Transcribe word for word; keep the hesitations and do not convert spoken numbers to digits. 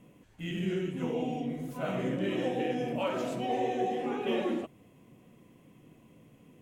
Ihr Jungfern, nehmt euch wohl